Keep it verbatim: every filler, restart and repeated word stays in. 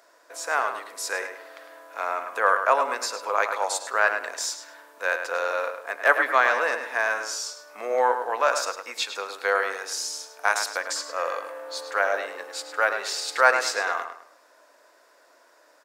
sound, you can say, um, there are elements of what I call stratiness, that, uh, and every violin has more or less of each of those various aspects of strati, strati, strati sound.